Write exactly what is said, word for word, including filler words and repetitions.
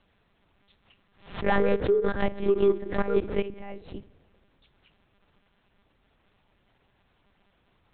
Ranar Juma'a jirgin Starlink zai tashi.